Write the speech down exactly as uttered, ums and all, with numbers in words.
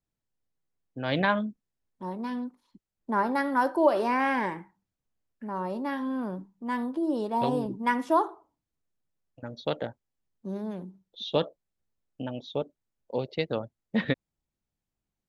Nói năng. Nói năng. Nói năng nói cuội à? Nói năng. Năng cái gì đây? Không. Năng suất. Năng suất à? Ừ. Suất. Năng suất. Ôi chết rồi.